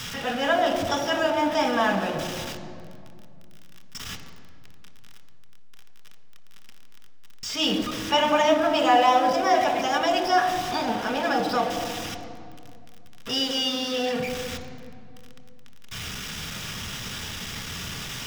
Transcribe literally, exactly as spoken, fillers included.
Perdieron el toque realmente de Marvel. Sí, pero por ejemplo, mira, la última de Capitán América, mmm, a mí no me gustó. Y...